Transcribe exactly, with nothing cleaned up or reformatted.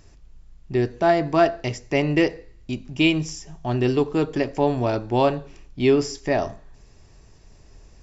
the Thai Baht extended its gains on the local platform while Bond yields fell